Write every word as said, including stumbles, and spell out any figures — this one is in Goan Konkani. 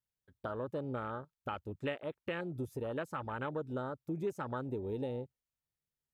हाडटालो तेन्ना तातूंतल्या एकट्यान दुसऱ्याल्या सामाना बदला तुजें सामान देंवयलें.